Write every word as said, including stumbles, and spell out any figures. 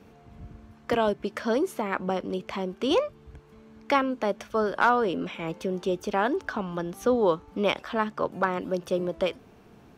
Rồi bị khởi xa bẹp này thêm tiến. Căn tại thơ ôi mà hạ chôn chê trấn không mình xua. Nẹ khá của bạn bên trên một tệ